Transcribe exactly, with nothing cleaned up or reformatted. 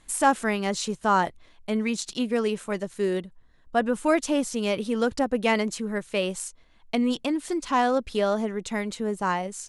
suffering as she thought, and reached eagerly for the food. But before tasting it, he looked up again into her face, and the infantile appeal had returned to his eyes.